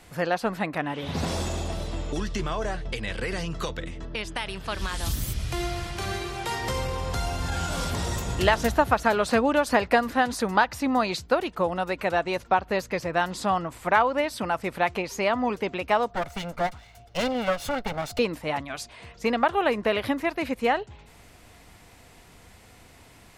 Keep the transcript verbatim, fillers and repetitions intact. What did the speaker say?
De las once en Canarias. Última hora en Herrera en COPE. Estar informado. Las estafas a los seguros alcanzan su máximo histórico. Uno de cada diez partes que se dan son fraudes, una cifra que se ha multiplicado por cinco en los últimos quince años. Sin embargo, la inteligencia artificial